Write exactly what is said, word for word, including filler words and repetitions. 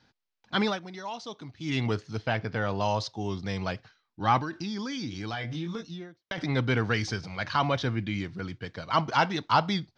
I mean, like when you're also competing with the fact that there are law schools named like Robert E. Lee, like you look, you're expecting a bit of racism. Like, how much of it do you really pick up? I'm, I'd be, I'd be,